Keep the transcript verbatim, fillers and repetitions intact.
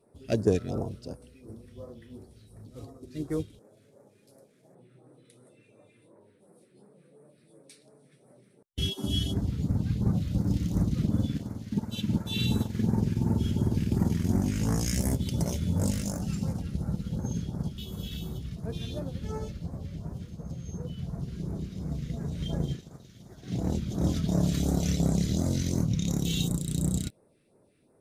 हा जाहीरनामा आमचा. थँक्यू.